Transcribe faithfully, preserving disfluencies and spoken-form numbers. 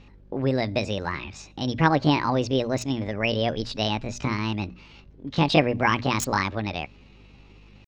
we live busy lives, and you probably can't always be listening to the radio each day at this time and catch every broadcast live when it airs.